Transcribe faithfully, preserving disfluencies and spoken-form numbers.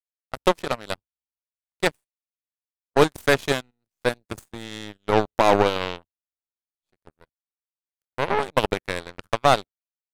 הטוב של המילה. כיף. old fashion, fantasy, low power. או עם הרבה כאלה, וחבל.